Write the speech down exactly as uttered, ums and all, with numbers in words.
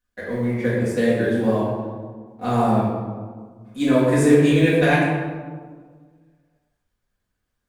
Or we check the standard as well. Um, you know, 'cause e even if that